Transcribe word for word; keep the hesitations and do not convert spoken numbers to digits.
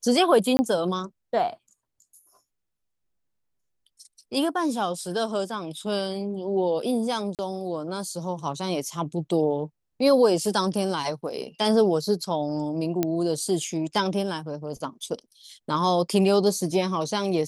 直接回金泽吗？对，一个半小时的合掌村，我印象中我那时候好像也差不多，因为我也是当天来回，但是我是从名古屋的市区当天来回合掌村，然后停留的时间好像也